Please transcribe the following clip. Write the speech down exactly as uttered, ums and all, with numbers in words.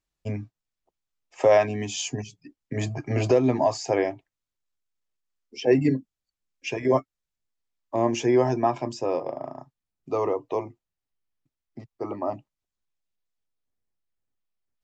فيعني مش مش مش مش ده اللي مأثر يعني. مش هيجي مش هيجي واحد اه مش هيجي واحد معاه خمسة دوري أبطال يتكلم عنه.